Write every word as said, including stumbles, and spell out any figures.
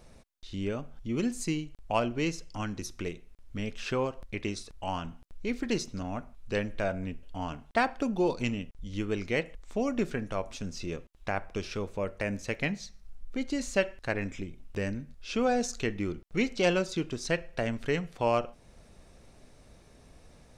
Here you will see always on display. Make sure it is on. If it is not, then turn it on. Tap to go in it. You will get four different options here. Tap to show for ten seconds, which is set currently. Then show as schedule, which allows you to set time frame for